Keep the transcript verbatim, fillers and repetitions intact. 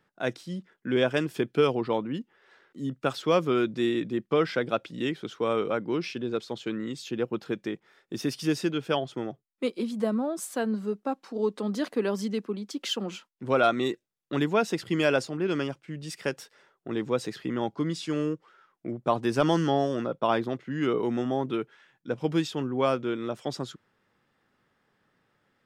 à qui le R N fait peur aujourd'hui, ils perçoivent des, des poches à grappiller, que ce soit à gauche, chez les abstentionnistes, chez les retraités. Et c'est ce qu'ils essaient de faire en ce moment. Mais évidemment, ça ne veut pas pour autant dire que leurs idées politiques changent. Voilà, mais on les voit s'exprimer à l'Assemblée de manière plus discrète. On les voit s'exprimer en commission ou par des amendements. On a par exemple eu, au moment de la proposition de loi de la France Insoumise,